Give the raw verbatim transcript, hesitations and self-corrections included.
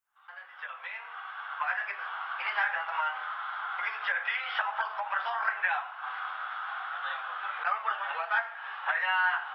Anda dijamin, makanya kita, ini saya dan teman, begitu jadi semprot kompresor rendam. Kalau proses pembuatan hanya